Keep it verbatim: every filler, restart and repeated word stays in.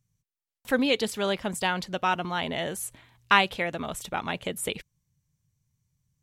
For me, it just really comes down to the bottom line is I care the most about my kids' safety.